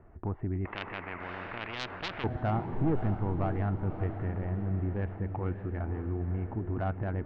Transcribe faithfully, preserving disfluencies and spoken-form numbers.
Posibilitatea de voluntariat pot opta fie pentru o variantă pe teren în diverse colțuri ale lumii cu durate ale